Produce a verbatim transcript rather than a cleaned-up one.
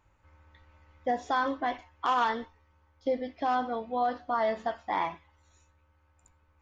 The song went on to become a worldwide success.